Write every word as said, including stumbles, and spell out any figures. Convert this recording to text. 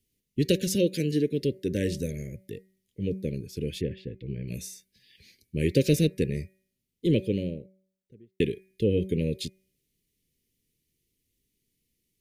豊かさを感じることって大事だなって思ったので、それをシェアしたいと思います。まあ、豊かさってね、今この旅してる東北の地